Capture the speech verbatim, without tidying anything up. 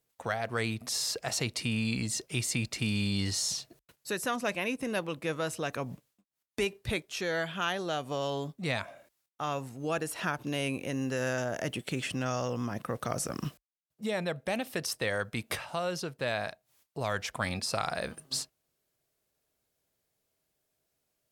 grad rates, S A Ts, A C Ts. So it sounds like anything that will give us like a big picture, high level yeah. of what is happening in the educational microcosm. Yeah, and there are benefits there because of that large grain size.